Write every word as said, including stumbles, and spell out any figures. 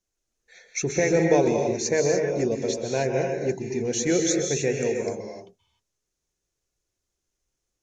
S'ofega amb oli la ceba i la pastanaga i a continuació s'hi afegeix el brou.